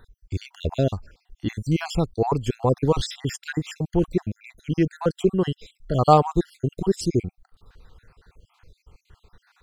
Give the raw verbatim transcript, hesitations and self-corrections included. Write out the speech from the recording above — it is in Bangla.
এই বাবা, এগিয়ে আসার পর জমা দেওয়ার শেষ তারিখ সম্পর্কে মনে করিয়ে দেওয়ার জন্যই তারা আমাদের ফোন করেছিলেন।